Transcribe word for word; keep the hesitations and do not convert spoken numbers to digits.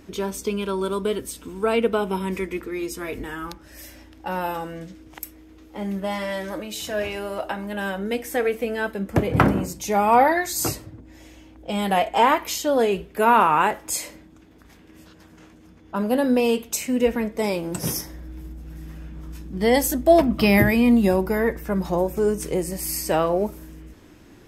adjusting it a little bit. It's right above one hundred degrees right now. Um, and then let me show you, I'm gonna mix everything up and put it in these jars. And I actually got, I'm gonna make two different things. This Bulgarian yogurt from Whole Foods is so